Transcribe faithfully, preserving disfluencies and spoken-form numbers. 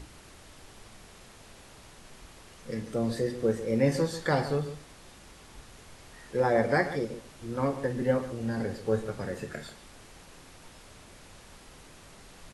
Entonces, pues en esos casos, la verdad que no tendría una respuesta para ese caso.